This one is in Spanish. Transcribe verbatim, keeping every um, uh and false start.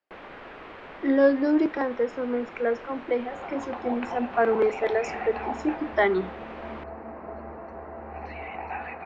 Los lubricantes son mezclas complejas que se utilizan para humedecer la superficie cutánea.